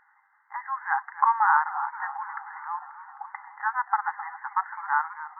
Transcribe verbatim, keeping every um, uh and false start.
És usat com a arma de construcció utilitzada per defensa personal